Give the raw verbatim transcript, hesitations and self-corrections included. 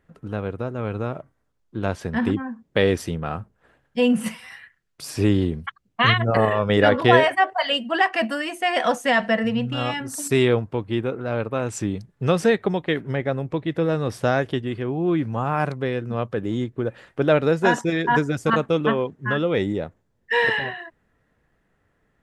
la verdad, la verdad, la sentí Ajá. pésima. En se- Sí, no, mira Son como de que, esas películas que tú dices, o sea, perdí mi no, tiempo. sí, un poquito, la verdad, sí. No sé, como que me ganó un poquito la nostalgia. Yo dije, uy, Marvel, nueva película. Pues la verdad es desde Ah, ese, ah, desde hace ah, rato ah, lo, no ah. lo veía.